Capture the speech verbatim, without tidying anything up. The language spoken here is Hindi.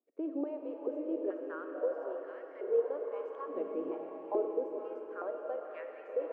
हुए वे उसके प्रस्ताव को स्वीकार करने का फैसला करते हैं और उसके स्थान पर कैफे से